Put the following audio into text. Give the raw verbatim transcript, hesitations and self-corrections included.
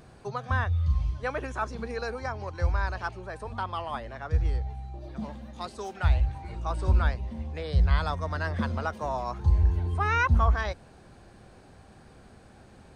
ถูกมากๆยังไม่ถึงสามสิบนาทีเลยทุกอย่างหมดเร็วมากนะครับสงสัยส้มตำอร่อยนะครับพี่พี่ขอซูมหน่อยขอซูมหน่อยนี่นะเราก็มานั่งหั่นมะละกอฟ้าเข้าให้